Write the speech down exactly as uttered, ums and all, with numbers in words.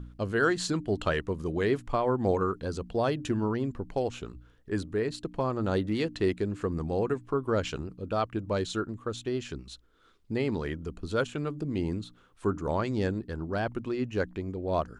A very simple type of the wave power motor as applied to marine propulsion is based upon an idea taken from the mode of progression adopted by certain crustaceans, namely the possession of the means for drawing in and rapidly ejecting the water.